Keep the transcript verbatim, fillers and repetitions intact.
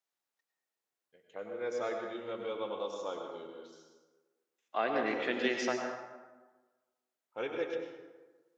Kendine saygı duymayan bir adama nasıl saygı duyabilirsin? Aynen, ilk önce insan... Hani bir dakika.